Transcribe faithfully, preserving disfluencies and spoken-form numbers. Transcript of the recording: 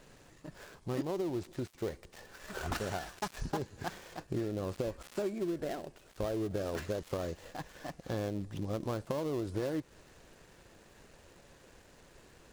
My mother was too strict, perhaps. You know, so so you rebelled. So I rebelled. That's right. And my, my father was very